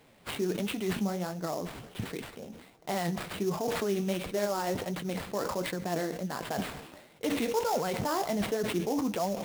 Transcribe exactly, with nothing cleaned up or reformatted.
to introduce more young girls to free skiing and to hopefully make their lives and to make sport culture better in that sense. If people don't like that, and if there are people who don't